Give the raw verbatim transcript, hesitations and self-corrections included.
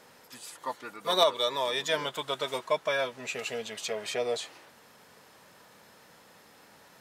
w kopie do domu. No dobra, no jedziemy tu do tego kopa, ja mi się już nie będzie chciał wysiadać.